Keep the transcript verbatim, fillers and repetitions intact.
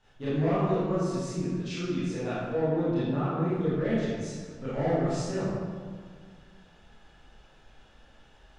Yet marvel it was to see that the trees in that far wood did not wave their branches, but all were still.